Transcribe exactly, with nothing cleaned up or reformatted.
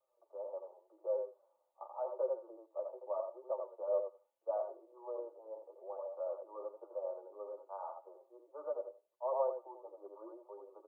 Okay, I mean, because I said this, I think last week on the show, that if you live in Atlanta, you live in Savannah, you live in Athens, you're going to, online school is going to be a breeze for you, but